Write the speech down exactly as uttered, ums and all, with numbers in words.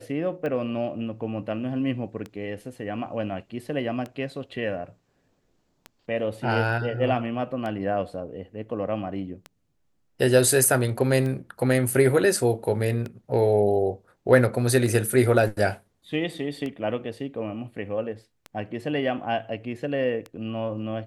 parecido, pero no, no como tal no es el mismo, porque ese se llama, bueno, aquí se le llama queso cheddar, pero sí es, es de la Ah, misma tonalidad, o sea, es de color amarillo. ¿y allá ustedes también comen, comen frijoles o comen, o bueno, ¿cómo se le dice el frijol allá? Sí, sí, sí, claro que sí, comemos frijoles. Aquí se le llama, a- aquí se le, no, no es